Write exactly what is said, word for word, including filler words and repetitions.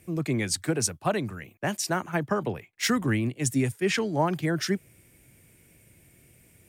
looking as good as a putting green. That's not hyperbole. TruGreen is the official lawn care treatment.